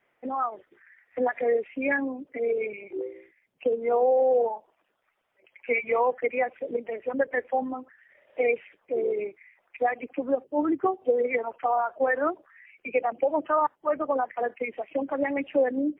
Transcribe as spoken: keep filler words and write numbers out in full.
No, en la que decían eh, que yo que yo quería hacer, la intención de performance es eh, crear disturbios públicos. Yo dije que no estaba de acuerdo y que tampoco estaba de acuerdo con la caracterización que habían hecho de mí